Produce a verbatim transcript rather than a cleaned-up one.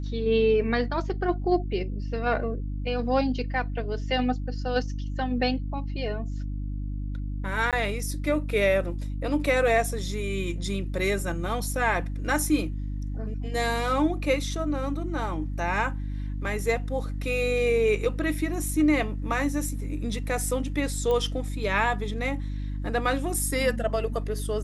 que, mas não se preocupe, você vai, eu vou indicar para você umas pessoas que são bem de confiança. Ah, é isso que eu quero. Eu não quero essas de, de empresa, não, sabe? Assim, não questionando, não, tá? Mas é porque eu prefiro assim, né? Mais assim, indicação de pessoas confiáveis, né? Ainda mais você trabalhou com a pessoa